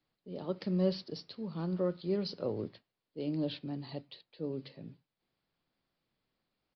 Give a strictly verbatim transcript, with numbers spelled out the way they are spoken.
The alchemist is two hundred years old, the Englishman had told him.